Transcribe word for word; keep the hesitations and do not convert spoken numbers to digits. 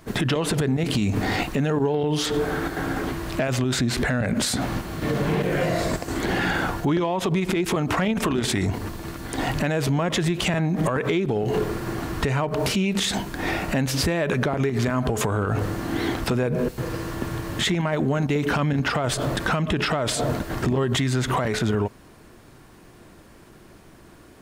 to Joseph and Nikki in their roles as Lucy's parents? Will you also be faithful in praying for Lucy, and as much as you can are able to help teach and set a godly example for her, so that she might one day come and trust, come to trust the Lord Jesus Christ as her Lord?